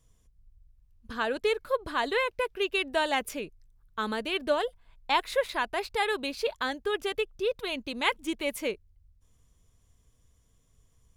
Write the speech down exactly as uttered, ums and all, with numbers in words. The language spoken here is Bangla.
ভারতের খুব ভালো একটা ক্রিকেট দল আছে। আমাদের দল একশো সাতাশটারও বেশি আন্তর্জাতিক টি টোয়েন্টি ম্যাচ জিতেছে।